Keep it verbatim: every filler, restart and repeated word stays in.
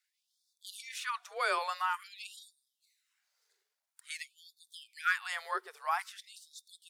You shall dwell in thy holy hill. He that walketh uprightly and worketh righteousness and speaketh